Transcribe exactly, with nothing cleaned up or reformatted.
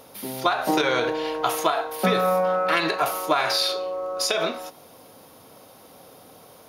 flat third, a flat fifth, and a flat seventh.